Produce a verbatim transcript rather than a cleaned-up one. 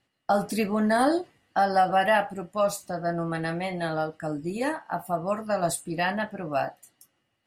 El tribunal elevarà proposta de nomenament a l'alcaldia a favor de l'aspirant aprovat.